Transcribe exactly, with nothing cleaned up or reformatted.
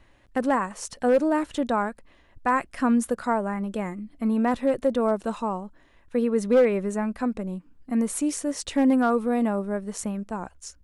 At last, a little after dark, back comes the carline again, and he met her at the door of the hall, for he was weary of his own company, and the ceaseless turning over and over of the same thoughts.